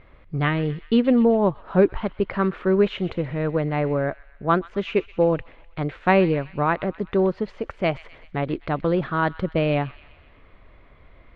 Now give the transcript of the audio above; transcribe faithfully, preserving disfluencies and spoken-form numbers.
Nay, even more hope had become fruition to her when they were once a shipboard, and failure right at the doors of success made it doubly hard to bear.